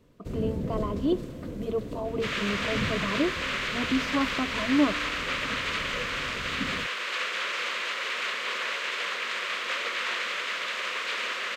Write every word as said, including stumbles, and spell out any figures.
लिङ्कका लागि मेरो पौडी खेल्ने कौशलबारे म विश्वस्त छैन।